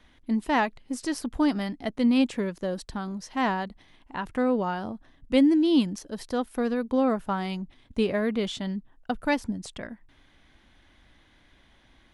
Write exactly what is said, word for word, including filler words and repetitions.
In fact, his disappointment at the nature of those tongues had, after a while, been the means of still further glorifying the erudition of Christminster.